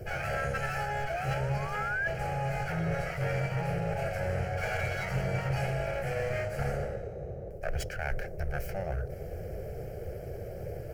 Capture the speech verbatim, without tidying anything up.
That was track number four.